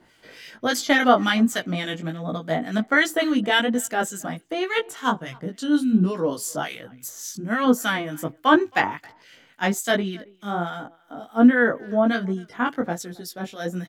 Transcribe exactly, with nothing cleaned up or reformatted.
Let's chat about mindset management a little bit. And the first thing we got to discuss is my favorite topic, which is neuroscience. Neuroscience, a fun fact. I studied uh, uh, under one of the top professors who specialized in the